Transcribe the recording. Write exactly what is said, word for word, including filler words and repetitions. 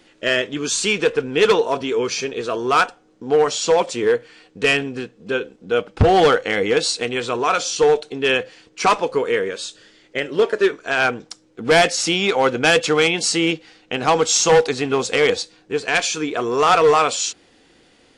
And you will see that the middle of the ocean is a lot more saltier than the, the, the polar areas, and there's a lot of salt in the tropical areas. And look at the um, Red Sea or the Mediterranean Sea and how much salt is in those areas. There's actually a lot, a lot of salt.